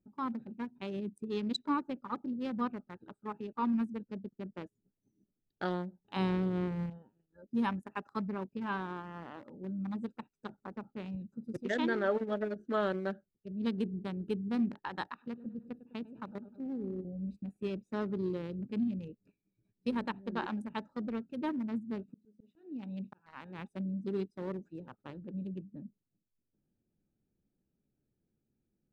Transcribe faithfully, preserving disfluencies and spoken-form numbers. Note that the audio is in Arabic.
قاعدة أحبها في حياتي، هي مش قاعة زي القاعات اللي هي برّه بتاعة الأفراح، هي قاعة مناسبة لكَتْب الكتاب بس. آه. آآ فيها مساحات خضرا وفيها والمناظر تحت تحفة، تحفة يعني photo بجد أنا session أول مرّة أسمع عنها. جميلة جدًا، جدًا، ده ده أحلى كَتْب كتاب في حياتي حضرته ومش ناسياه بسبب ال المكان هناك. فيها تحت إمم. بقى مساحات خضرا كده مناسبة للphoto session يعني ينفع العرسان ينزلوا يتصوروا فيها، فجميلة جدًا.